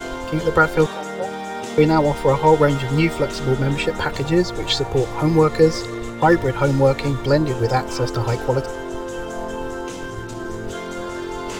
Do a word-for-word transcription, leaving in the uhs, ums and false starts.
Looking at the Bradfield platform, we now offer a whole range of new flexible membership packages which support home workers, hybrid home working blended with access to high quality